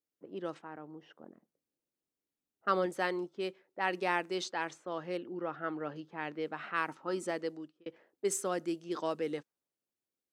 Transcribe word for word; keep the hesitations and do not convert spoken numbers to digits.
ای را فراموش کند. همان زنی که در گردش در ساحل او را همراهی کرده و حرفهایی زده بود که به سادگی قابل